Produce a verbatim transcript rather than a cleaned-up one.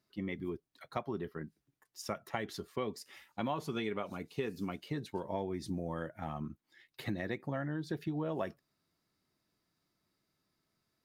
maybe with a couple of different types of folks. I'm also thinking about my kids. My kids were always more um, kinetic learners, if you will, like